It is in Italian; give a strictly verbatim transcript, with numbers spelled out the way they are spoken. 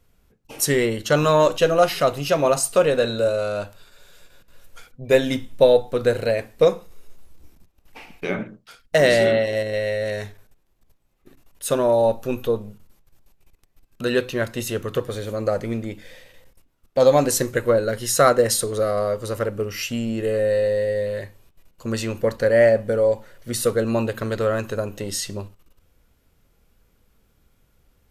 Sì, ci hanno, ci hanno lasciato, diciamo, la storia del, dell'hip hop, del rap. Sì, sì, sì. E sono appunto degli ottimi artisti che purtroppo se ne sono andati. Quindi la domanda è sempre quella: chissà adesso cosa, cosa farebbero uscire, come si comporterebbero, visto che il mondo è cambiato veramente tantissimo.